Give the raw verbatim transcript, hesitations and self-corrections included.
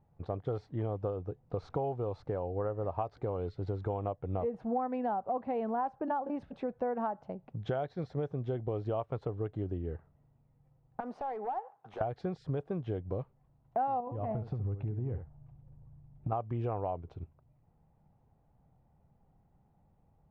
So I'm just, you know, the, the, the Scoville scale, whatever the hot scale is, is just going up and up. It's warming up. Okay, and last but not least, what's your third hot take? Jackson Smith-Njigba is the offensive rookie of the year. I'm sorry, what? Jackson Smith-Njigba. Oh, okay. The offensive rookie of the year. Not Bijan Robinson.